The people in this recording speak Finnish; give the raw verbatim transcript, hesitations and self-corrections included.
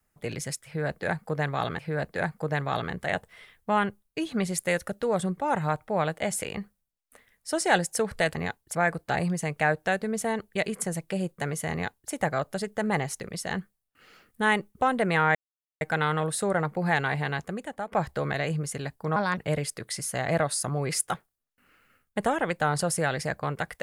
ammatillisesti hyötyä, kuten, valme- hyötyä, kuten valmentajat, vaan ihmisistä, jotka tuo sun parhaat puolet esiin. Sosiaaliset suhteet ja se vaikuttaa ihmisen käyttäytymiseen ja itsensä kehittämiseen ja sitä kautta sitten menestymiseen. Näin pandemia-aikana on ollut suurena puheenaiheena, että mitä tapahtuu meille ihmisille, kun ollaan eristyksissä ja erossa muista. Me tarvitaan sosiaalisia kontakteja.